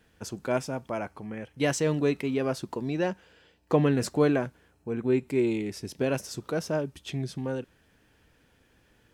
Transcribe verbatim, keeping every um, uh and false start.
a su casa para comer. Ya sea un güey que lleva su comida, como en la escuela, o el güey que se espera hasta su casa, chingue su madre.